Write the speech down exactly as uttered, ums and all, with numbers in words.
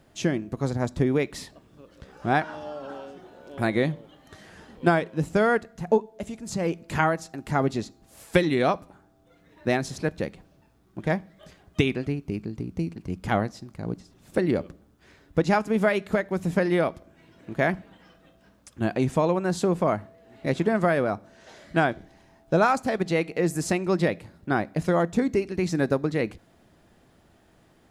tune because it has two weeks. Right? Thank you. Now, the third... T- oh, if you can say carrots and cabbages fill you up, then it's a slip jig. Okay? Deedle-dee, deedle-dee, deedle-dee. Carrots and cabbages fill you up. But you have to be very quick with the fill you up. Okay? Now, are you following this so far? Yes, you're doing very well. Now, the last type of jig is the single jig. Now, if there are two deedle-dees in a double jig,